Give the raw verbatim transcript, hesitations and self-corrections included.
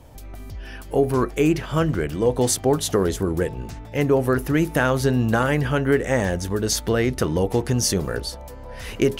Over eight hundred local sports stories were written, and over three thousand nine hundred ads were displayed to local consumers. It